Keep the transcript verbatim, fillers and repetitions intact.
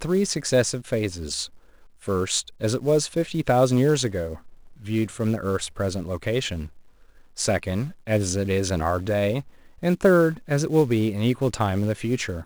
three successive phases. First, as it was fifty thousand years ago, viewed from the Earth's present location. Second, as it is in our day. And third, as it will be in equal time in the future.